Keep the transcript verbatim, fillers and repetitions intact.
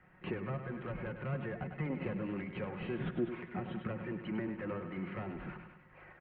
Ceva pentru a se atrage atenția domnului Ceaușescu asupra sentimentelor din Franța.